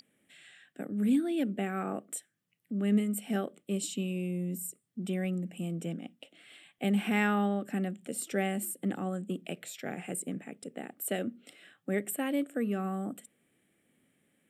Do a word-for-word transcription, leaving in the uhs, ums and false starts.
but really about women's health issues during the pandemic and how kind of the stress and all of the extra has impacted that. So we're excited for y'all to